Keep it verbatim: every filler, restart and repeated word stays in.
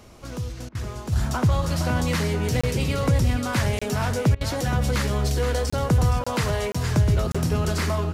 I'm focused on you, baby. Lately you've been in my aim. I've been reaching out for you, still that's so far away. Know through the smoke.